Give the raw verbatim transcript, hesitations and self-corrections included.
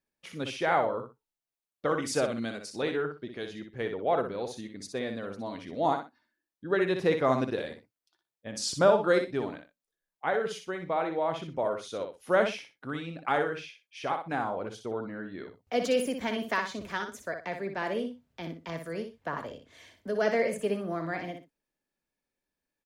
from the shower thirty-seven minutes later because you pay the water bill so you can stay in there as long as you want. You're ready to take on the day and smell great doing it. Irish Spring Body Wash and Bar Soap. Fresh, green, Irish. Shop now at a store near you. At JCPenney, fashion counts for everybody and everybody. The weather is getting warmer and it's